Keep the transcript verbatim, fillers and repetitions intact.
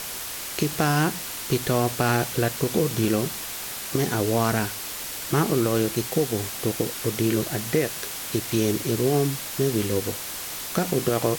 Kipar pi to pa latuk odilo me awora ma oloyo kikopo tuko odilo adek i piem i rwom me wi lobo ka odoko